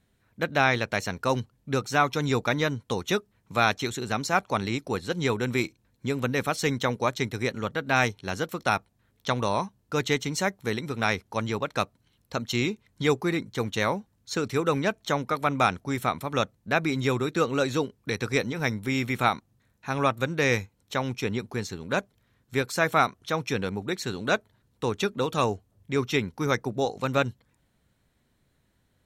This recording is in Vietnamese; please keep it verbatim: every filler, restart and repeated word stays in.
Đất đai là tài sản công, được giao cho nhiều cá nhân, tổ chức và chịu sự giám sát quản lý của rất nhiều đơn vị. Những vấn đề phát sinh trong quá trình thực hiện luật đất đai là rất phức tạp. Trong đó, cơ chế chính sách về lĩnh vực này còn nhiều bất cập. Thậm chí, nhiều quy định chồng chéo, sự thiếu đồng nhất trong các văn bản quy phạm pháp luật đã bị nhiều đối tượng lợi dụng để thực hiện những hành vi vi phạm. Hàng loạt vấn đề trong chuyển nhượng quyền sử dụng đất, việc sai phạm trong chuyển đổi mục đích sử dụng đất, tổ chức đấu thầu, điều chỉnh quy hoạch cục bộ, vân vân